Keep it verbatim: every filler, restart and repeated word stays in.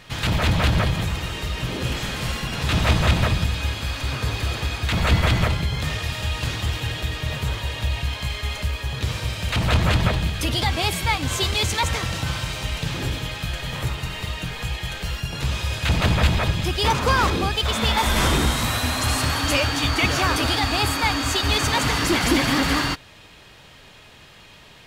敵がベース内に侵入しました。敵がコアを攻撃しています。敵撃破。敵がベース内に侵入しました。